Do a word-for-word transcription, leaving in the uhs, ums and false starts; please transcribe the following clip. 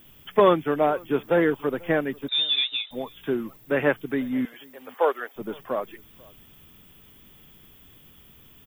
funds are not just there for the county to wants to. They have to be used in the furtherance of this project.